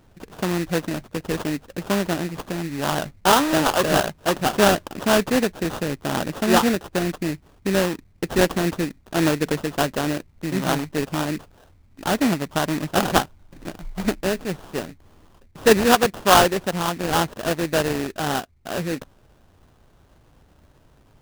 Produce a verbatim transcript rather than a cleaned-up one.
someone taking expectations as long as I understand why. Ah, okay, uh, okay. So, so I did appreciate that. If someone yeah. can explain to me, you know, it's your turn to unload the dishes, I've done it, you know, mm-hmm. last three times, I don't have a problem with that. Okay. Yeah. Interesting. So do you have a try this at home to ask everybody uh, who